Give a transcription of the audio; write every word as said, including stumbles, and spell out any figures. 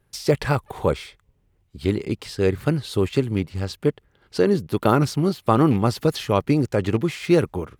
سیٹھاہ خوش ییٚلہ أکۍ صارفن سوشل میڈیاہس پیٹھ سٲنس دکانس منٛز پنن مثبت شاپنگ تجربہٕ شیئر کوٚر۔